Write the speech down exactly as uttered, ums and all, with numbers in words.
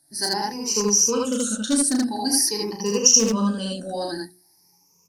zabarwił się w słońcu soczystym połyskiem eterycznie wonnej błony.